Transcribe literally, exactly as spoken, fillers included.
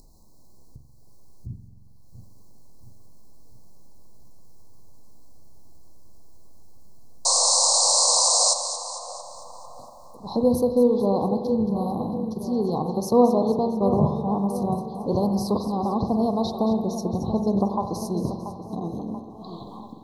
بحب اسافر اماكن كتير يعني، بس هو غالبا بروح مثلا العين السخنه. انا عارفه ان هي مشتى بس بنحب نروحها في الصيف يعني.